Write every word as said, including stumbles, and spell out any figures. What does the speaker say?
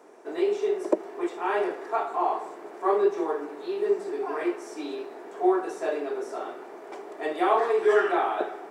The nations which I have cut off from the Jordan, even to the great sea, toward the setting of the sun. And Yahweh your God